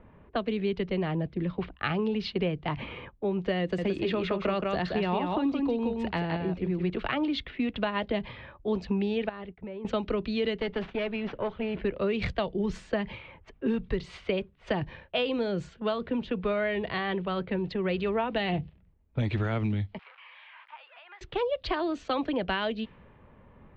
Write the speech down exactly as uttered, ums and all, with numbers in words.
Aber ich werde dann auch natürlich auf Englisch reden. Und äh, das, ja, das ist auch schon gerade eine kleine Ankündigung. Das äh, Interview wird auf Englisch geführt werden. Und wir werden gemeinsam probieren, das jeweils auch ein bisschen für euch da aussen zu übersetzen. Amos, welcome to Bern and welcome to Radio Rabe. Thank you for having me. Hey Amos, can you tell us something about you?